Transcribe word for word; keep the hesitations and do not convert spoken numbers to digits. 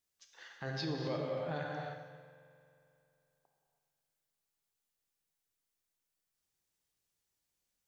هنشوف بقى آه.